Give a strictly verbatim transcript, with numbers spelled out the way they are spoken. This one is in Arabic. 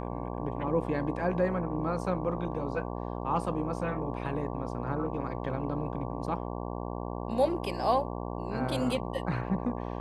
مش معروف يعني، بيتقال دايما مثلا برج الجوزاء عصبي مثلا وبحالات مثلا، هل الكلام ده ممكن يكون صح؟ ممكن اه ممكن آه. جدا.